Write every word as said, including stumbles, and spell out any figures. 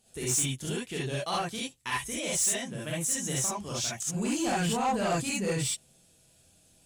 Ces trucs de hockey à T S N le vingt-six décembre prochain. Oui, un joueur de hockey de...